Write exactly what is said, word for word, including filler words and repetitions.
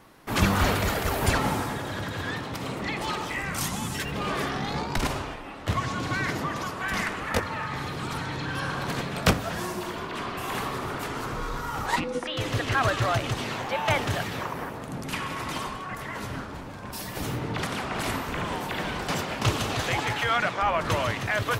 Seize the power droids. Defend them. They secured a power droid. Effort